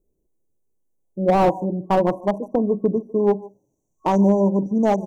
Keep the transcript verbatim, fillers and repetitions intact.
Ja, auf jeden Fall. Was, was ist denn so für dich so eine Routine? Also